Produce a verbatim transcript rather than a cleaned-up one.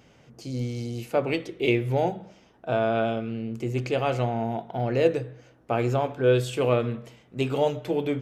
qui fabrique et vend euh, des éclairages en, en L E D. Par exemple, sur euh, des grandes tours de